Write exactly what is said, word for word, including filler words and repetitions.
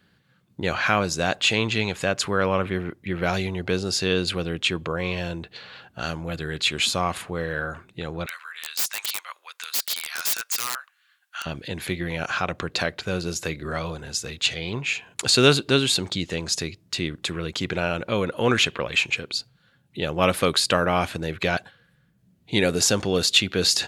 you know, how is that changing? If that's where a lot of your, your value in your business is, whether it's your brand, um, whether it's your software, you know, whatever it is, thinking about what those key assets are, um, and figuring out how to protect those as they grow and as they change. So those, those are some key things to, to, to really keep an eye on. Oh, and ownership relationships. You know, a lot of folks start off and they've got, you know, the simplest, cheapest